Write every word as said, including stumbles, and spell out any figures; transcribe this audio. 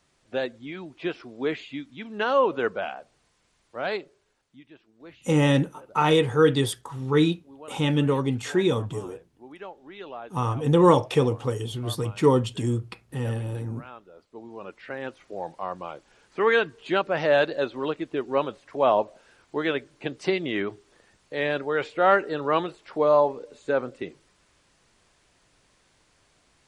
that you just wish you, you know they're bad, right? You just wish. You and I had heard this great Hammond organ trio do it. Well, we don't realize um, and they were all killer players. It was like George Duke and around us, but we want to transform our mind. So we're going to jump ahead as we're looking at Romans twelve. We're going to continue, and we're going to start in Romans twelve seventeen.